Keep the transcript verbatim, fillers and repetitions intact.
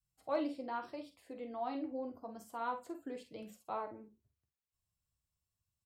Erfreuliche Nachricht für den neuen Hohen Kommissar für Flüchtlingsfragen.